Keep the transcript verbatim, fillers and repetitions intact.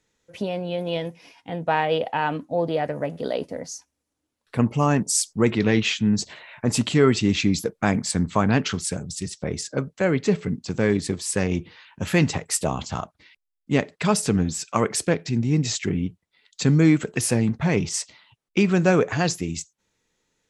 European Union and by um, all the other regulators. Compliance, regulations, and security issues that banks and financial services face are very different to those of, say, a fintech startup. Yet customers are expecting the industry to move at the same pace, even though it has these